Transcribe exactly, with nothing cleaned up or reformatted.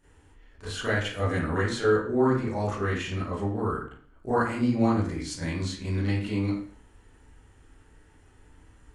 the scratch of an eraser, or the alteration of a word, or any one of these things in the making